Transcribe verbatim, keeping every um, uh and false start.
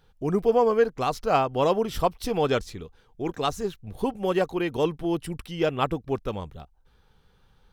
অনুপমা ম্যামের ক্লাসটা বরাবরই সবচেয়ে মজার ছিল। ওঁর ক্লাসে খুব মজা করে গল্প, চুটকি আর নাটক পড়তাম আমরা।